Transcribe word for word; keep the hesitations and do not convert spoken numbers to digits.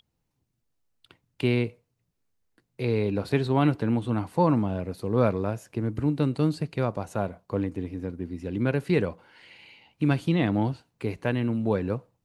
que eh, los seres humanos tenemos una forma de resolverlas, que me pregunto entonces qué va a pasar con la inteligencia artificial. Y me refiero, imaginemos que están en un vuelo